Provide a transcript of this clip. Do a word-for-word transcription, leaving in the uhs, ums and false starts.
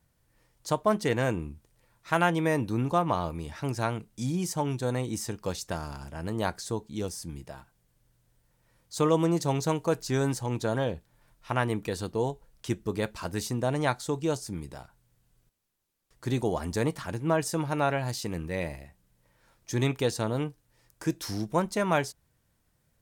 첫 번째는 하나님의 눈과 마음이 항상 이 성전에 있을 것이다 라는 약속이었습니다. 솔로몬이 정성껏 지은 성전을 하나님께서도 기쁘게 받으신다는 약속이었습니다. 그리고 완전히 다른 말씀 하나를 하시는데 주님께서는 그 두 번째 말씀,